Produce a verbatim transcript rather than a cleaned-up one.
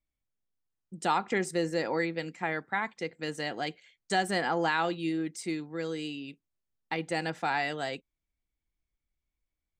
doctor's visit or even chiropractic visit, like doesn't allow you to really identify like